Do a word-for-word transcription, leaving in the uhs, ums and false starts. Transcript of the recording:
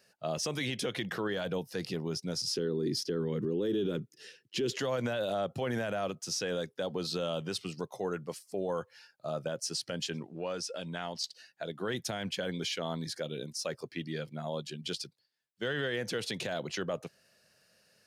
uh, something he took in Korea. I don't think it was necessarily steroid related. I'm just drawing that, uh, pointing that out to say like that was uh, this was recorded before uh, that suspension was announced. Had a great time chatting with Sean. He's got an encyclopedia of knowledge and just a very, very interesting cat, which you're about to